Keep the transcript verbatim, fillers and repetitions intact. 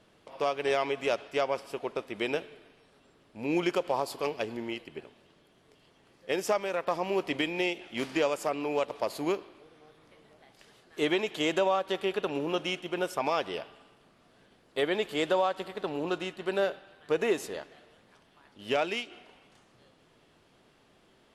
පවත්වාගෙන යාමේදී අත්‍යවශ්‍ය කොට තිබෙන මූලික පහසුකම් අහිමි වී තිබෙනවා. එනිසා මේ රට හමුව තිබෙන්නේ යුද්ධය අවසන් වූවට පසුව එවැනි ඛේදවාචකයකට මුහුණ දී තිබෙන සමාජයක්, එවැනි ඛේදවාචකයකට මුහුණ දී තිබෙන ප්‍රදේශයක් යලි